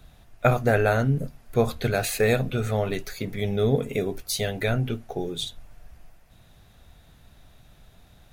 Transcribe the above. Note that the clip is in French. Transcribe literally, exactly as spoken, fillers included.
Ardalan porte l'affaire devant les tribunaux et obtient gain de cause.